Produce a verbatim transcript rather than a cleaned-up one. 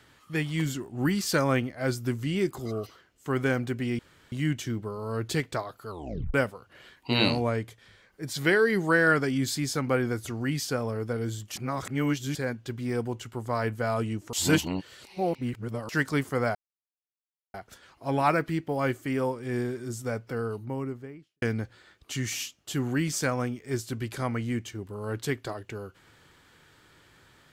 they use reselling as the vehicle for them to be a YouTuber or a TikToker or whatever. You hmm. know, like, it's very rare that you see somebody that's a reseller that is not intent to be able to provide value for mm-hmm. strictly for that. A lot of people, I feel, is, is that their motivation to sh to reselling is to become a YouTuber or a TikToker.